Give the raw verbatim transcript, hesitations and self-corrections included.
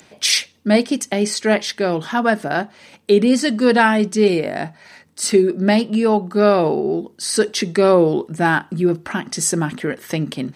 Make it a stretch goal. However, it is a good idea to make your goal such a goal that you have practiced some accurate thinking.